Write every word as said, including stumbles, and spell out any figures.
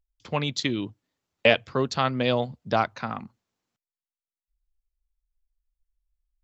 twenty-two at proton mail dot com.